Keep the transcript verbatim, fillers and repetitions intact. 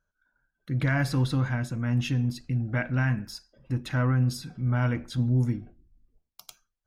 The gas also has a mention in "Badlands", the Terrence Malick movie.